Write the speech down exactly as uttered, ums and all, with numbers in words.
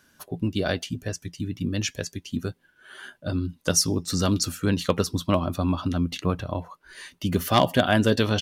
gucken, die I T-Perspektive, die Mensch-Perspektive, ähm, das so zusammenzuführen. Ich glaube, das muss man auch einfach machen, damit die Leute auch die Gefahr auf der einen Seite verstehen,